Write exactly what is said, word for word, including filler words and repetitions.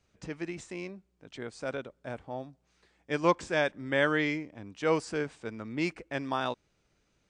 nativity scene that you have set at, at home. It looks at Mary and Joseph and the meek and mild